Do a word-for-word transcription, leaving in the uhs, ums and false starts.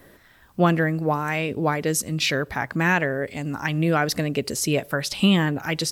wondering why, why does InsurePack matter? And I knew I was going to get to see it firsthand. I just